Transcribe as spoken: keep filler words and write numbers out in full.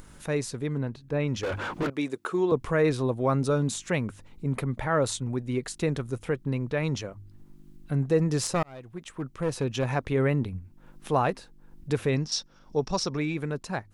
face of imminent danger would be the cool appraisal of one's own strength in comparison with the extent of the threatening danger, and then decide which would presage a happier ending: flight, defense, or possibly even attack.